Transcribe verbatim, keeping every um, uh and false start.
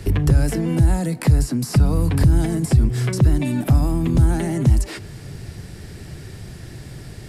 It doesn't matter cause I'm so consumed, spending all my nights